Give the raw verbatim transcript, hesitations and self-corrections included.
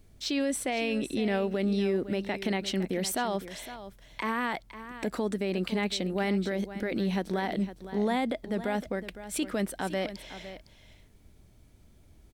She was saying, you know, when you make that connection with yourself, at the cultivating connection, when Brittany had led led the breathwork sequence of it,